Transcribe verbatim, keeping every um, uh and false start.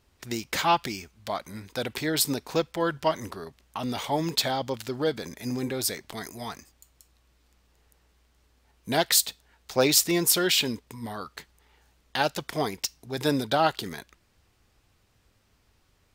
the Copy button that appears in the Clipboard button group on the Home tab of the ribbon in Windows eight point one. Next, place the insertion mark at the point within the document.